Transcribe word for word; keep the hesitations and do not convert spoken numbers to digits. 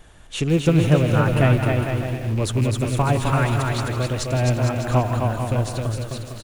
She lived on a hill in Arcadia and was one of the five hinds which the goddess Diana had caught on her first husband.